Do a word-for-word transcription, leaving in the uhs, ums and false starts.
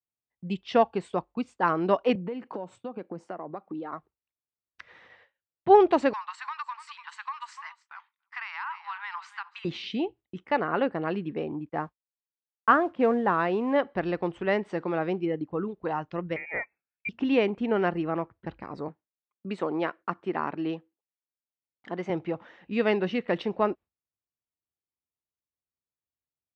di ciò che sto acquistando e del costo che questa roba qui ha. Punto secondo, secondo consiglio, secondo step, crea o almeno stabilisci il canale o i canali di vendita. Anche online, per le consulenze come la vendita di qualunque altro bene, i clienti non arrivano per caso, bisogna attirarli. Ad esempio, io vendo circa il cinquanta